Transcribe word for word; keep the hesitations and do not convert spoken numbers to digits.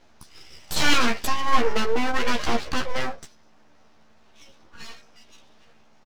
Can you remember when I gave that note?